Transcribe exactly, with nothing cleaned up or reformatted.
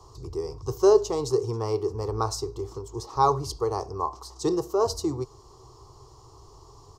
to be doing. The third change that he made that made a massive difference was how he spread out the mocks. So in the first two weeks,